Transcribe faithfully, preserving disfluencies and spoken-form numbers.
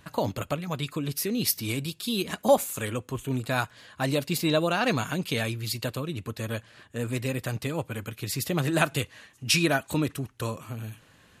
compra, parliamo dei collezionisti e di chi offre l'opportunità agli artisti di lavorare, ma anche ai visitatori di poter eh, vedere tante opere, perché il sistema dell'arte gira come tutto. Eh.